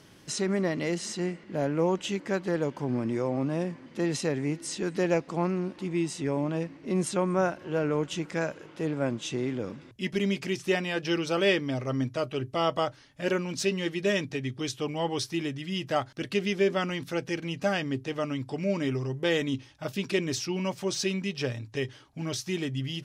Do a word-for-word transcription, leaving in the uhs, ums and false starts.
Semina in essi la logica della comunione, del servizio, della condivisione, insomma la logica del Vangelo. I primi cristiani a Gerusalemme, ha rammentato il Papa, erano un segno evidente di questo nuovo stile di vita perché vivevano in fraternità e mettevano in comune i loro beni affinché nessuno fosse indigente, uno stile di vita